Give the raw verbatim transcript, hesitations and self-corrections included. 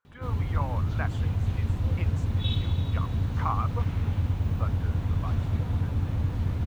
Do your lessons this instant, you young cub. But, uh,